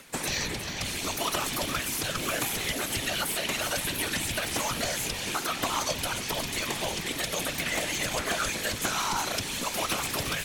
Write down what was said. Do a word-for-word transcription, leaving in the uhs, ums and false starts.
No podrás convencerme si no entiendes las heridas, decepciones y traiciones. Atrapado tanto tiempo, intento de creer y de volverlo a intentar. No podrás convencerme.